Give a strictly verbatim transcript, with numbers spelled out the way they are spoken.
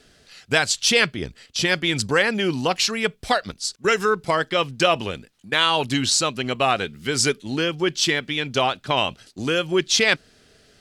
That's Champion. Champion's brand new luxury apartments. River Park of Dublin. Now do something about it. Visit live with champion dot com. Live with Champion.